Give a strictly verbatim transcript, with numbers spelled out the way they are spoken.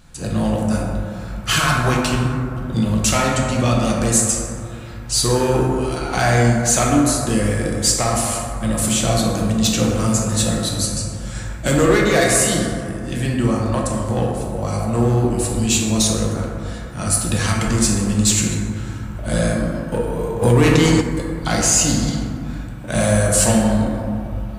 and all of that. Hardworking, you know, trying to give out their best. So I salute the staff and officials of the Ministry of Lands and Natural Resources. And already I see, even though I'm not involved or I have no information whatsoever as to the happenings in the ministry, um, already I see uh, from